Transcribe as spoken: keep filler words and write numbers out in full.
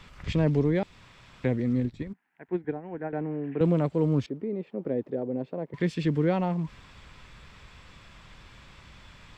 și n-ai buruia, prea bine mielcim. Ai pus granule, alea nu rămân acolo mult și bine și nu prea ai treabă în așa, dacă crește și buruiana,